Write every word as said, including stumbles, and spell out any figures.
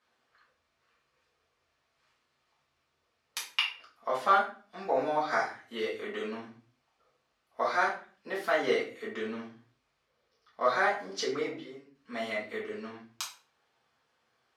Ɔfa mbɔmo ɔha yɛ aduonum. Ɔha ne fa yɛ aduonum. Ɔha nkyɛmu ebien ma yɛ aduonum.